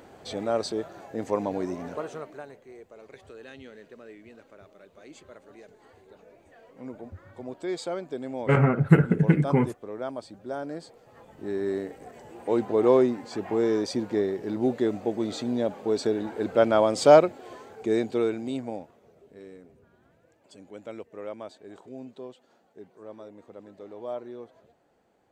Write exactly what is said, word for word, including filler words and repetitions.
Accionarse en forma muy digna. ¿Cuáles son los planes que para el resto del año en el tema de viviendas para, para el país y para Florida? Bueno, como, como ustedes saben, tenemos importantes programas y planes. Eh, hoy por hoy se puede decir que el buque un poco insignia puede ser el, el plan Avanzar, que dentro del mismo eh, se encuentran los programas El Juntos, el programa de mejoramiento de los barrios,